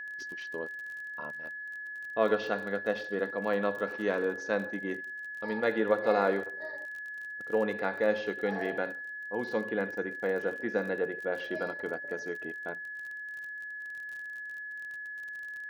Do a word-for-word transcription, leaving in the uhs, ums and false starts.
Krisztustól. Ámen. Hallgassák meg a testvérek a mai napra kijelölt szent igét, amit megírva találjuk a Krónikák első könyvében, a huszonkilencedik fejezet tizennegyedik versében a következőképpen.